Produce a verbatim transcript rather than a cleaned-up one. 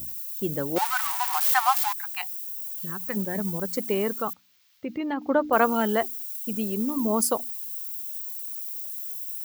இந்த ஓவர் ரொம்ப மட்டமா போட்டிருக்கேன். கேப்டன் வேற முறைச்சிட்டே இருக்கான். திட்டினா கூட பரவாயில்ல, இது இன்னும் மோசம்.